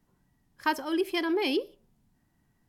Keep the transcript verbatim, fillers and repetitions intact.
Gaat Olivia dan mee?